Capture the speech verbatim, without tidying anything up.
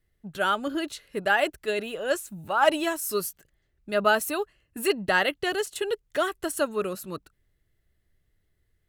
ڈراماہٕچ ہدایت کٲری ٲس واریاہ سُست۔ مےٚ باسیوٚو ز ڈایریکٹرس چھُنہٕ کانٛہہ تصوُر اوسمُت۔